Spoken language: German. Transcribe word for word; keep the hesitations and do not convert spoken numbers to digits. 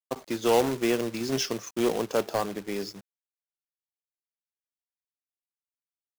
die Sorben wären diesen schon früher untertan gewesen.